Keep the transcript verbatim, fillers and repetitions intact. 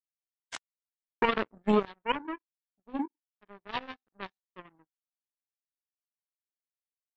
Per via bona vin regalas bastono.